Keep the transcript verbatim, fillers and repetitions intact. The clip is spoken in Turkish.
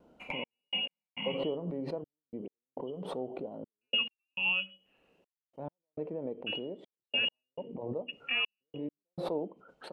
Bakıyorum bilgisayar gibi koyuyorum, soğuk yani. Bendeki de MacBook Air. Bunda bilgisayar soğuk.